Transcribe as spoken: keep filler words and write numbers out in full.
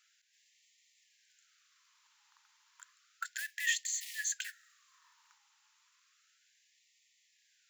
Кто пишет смс-ки?